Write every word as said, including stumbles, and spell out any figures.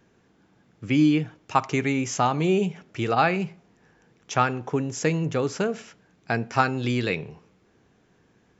V Pakirisamy Pillai, Chan Khun Sing Joseph and Tan Lee Leng.